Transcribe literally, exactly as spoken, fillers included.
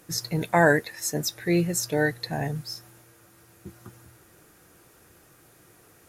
Used in art since prehistoric times.